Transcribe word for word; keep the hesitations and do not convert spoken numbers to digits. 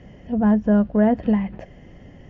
There was a great light.